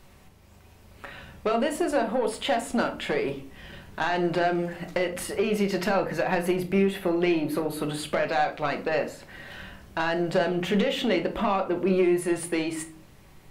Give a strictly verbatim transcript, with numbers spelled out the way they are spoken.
Well, this is a horse chestnut tree, and um, it's easy to tell because it has these beautiful leaves all sort of spread out like this. And um, traditionally the part that we use is the